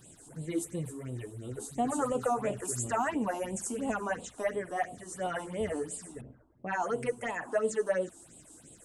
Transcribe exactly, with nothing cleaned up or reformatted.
These things running there. No, this I'm going to look over at the Steinway and see how much better that design is. Yeah. Wow, look at that. Those are those